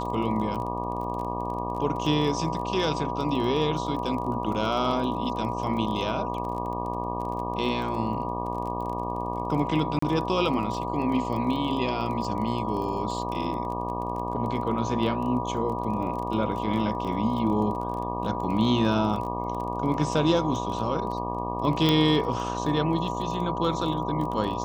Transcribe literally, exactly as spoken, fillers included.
Colombia, porque siento que al ser tan diverso y tan cultural y tan familiar, em, como que lo tendría todo a la mano, así como mi familia, mis amigos, eh, como que conocería mucho como la región en la que vivo, la comida, como que estaría a gusto, ¿sabes? Aunque uf, sería muy difícil no poder salir de mi país.